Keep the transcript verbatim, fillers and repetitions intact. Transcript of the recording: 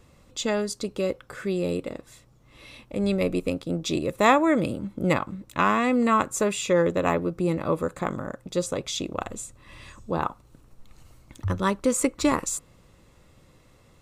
chose to get creative. And you may be thinking, gee, if that were me, no, I'm not so sure that I would be an overcomer just like she was. Well, I'd like to suggest